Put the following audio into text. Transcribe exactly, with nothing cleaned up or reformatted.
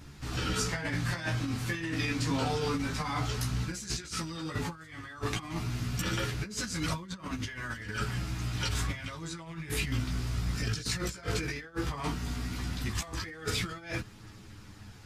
It's kind of cut and fitted into a hole in the top. This is just a little aquarium air pump. This is an ozone generator. And ozone, if you, it just hooks up to the air pump. You pump air through it.